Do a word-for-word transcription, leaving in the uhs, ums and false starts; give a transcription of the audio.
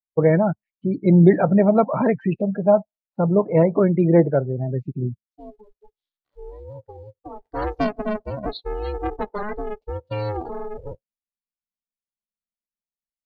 हो गया है ना, कि इन अपने मतलब हर एक सिस्टम के साथ सब लोग एआई को इंटीग्रेट कर दे रहे हैं बेसिकली। उसमें वो बता रहे थे कि